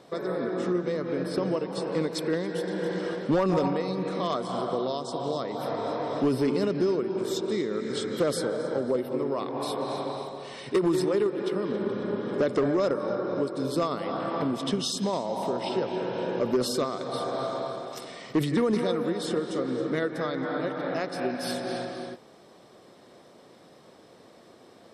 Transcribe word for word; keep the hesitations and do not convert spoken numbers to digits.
Weather and the crew may have been somewhat inexperienced. One of the main causes of the loss of life was the inability to steer this vessel away from the rocks. It was later determined that the rudder was designed and was too small for a ship of this size. If you do any kind of research on maritime accidents,